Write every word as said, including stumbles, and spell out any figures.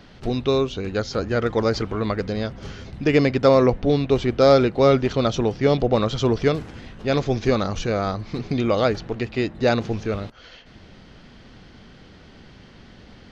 puntos, eh, ya, ya recordáis el problema que tenía de que me quitaban los puntos y tal y cual. Dije una solución, pues bueno, esa solución ya no funciona, o sea, ni lo hagáis, porque es que ya no funciona.